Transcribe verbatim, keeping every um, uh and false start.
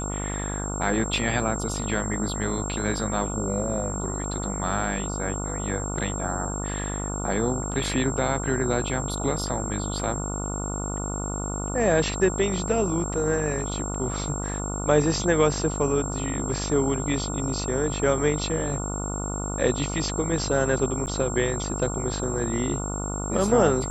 Aí eu tinha relatos assim de amigos meus que lesionavam o ombro e tudo mais, aí não ia treinar. Aí eu prefiro dar prioridade à musculação mesmo, sabe? É, acho que depende da luta, né? Tipo, mas esse negócio que você falou de você ser o único ini- iniciante, realmente é, é difícil começar, né? Todo mundo sabendo, você tá começando ali. Mas, mano, Exato.